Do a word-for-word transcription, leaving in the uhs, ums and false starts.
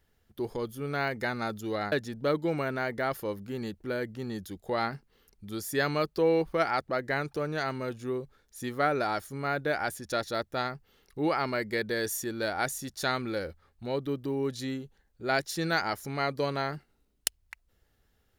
toxɔdzu na Ghana dua, dzigbegome na Gulf of Guinea kple Guinea dukɔa. Du sia me tɔwo ƒe akpa gãtɔ nye amedzro si va le afi ma ɖe asitsatsa ta. Wo ame geɖe si le asi tsam le mɔdodowo dzi la tsina afi ma dɔna.